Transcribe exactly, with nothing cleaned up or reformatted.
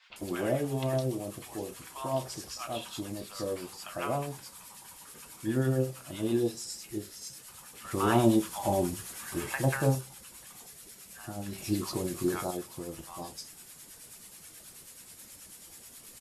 wherever I want to call it prox, it's up to init service around. Here, alias is running on reflector, and he's going to be applied for the prox.